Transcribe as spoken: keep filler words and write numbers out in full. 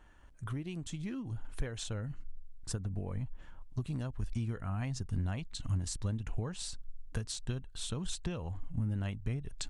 "Greeting to you, fair sir," said the boy, looking up with eager eyes at the knight on his splendid horse that stood so still when the knight bade it.